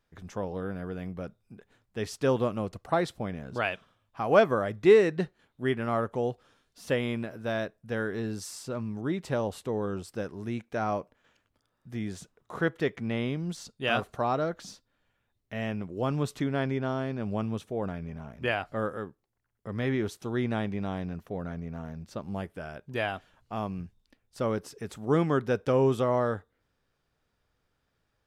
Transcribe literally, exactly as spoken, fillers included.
controller and everything, but they still don't know what the price point is. Right. However, I did read an article saying that there is some retail stores that leaked out these cryptic names yeah. of products, and one was two ninety-nine and one was four ninety-nine. Yeah. Or, or or maybe it was three ninety-nine and four ninety-nine, something like that. Yeah. Um. So it's it's rumored that those are